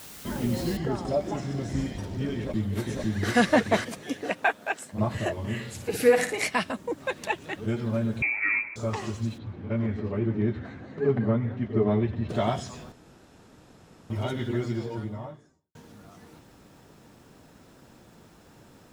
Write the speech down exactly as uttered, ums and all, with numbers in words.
Macht aber nicht. Das befürchte ich auch. Wer so reiner dass das nicht lange so weitergeht. Irgendwann gibt er mal richtig Gas. Die halbe Größe des Originals.